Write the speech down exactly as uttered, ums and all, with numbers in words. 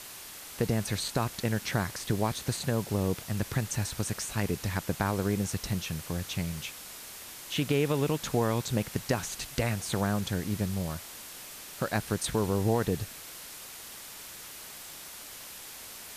The dancer stopped in her tracks to watch the snow globe, and the princess was excited to have the ballerina's attention for a change. She gave a little twirl to make the dust dance around her even more. Her efforts were rewarded.